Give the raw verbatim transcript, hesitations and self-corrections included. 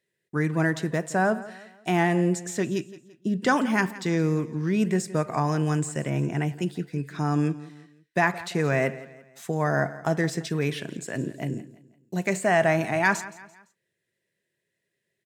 read one or two bits of. And so you you don't have to read this book all in one sitting. And I think you can come back to it for other situations. And, and like I said, I, I asked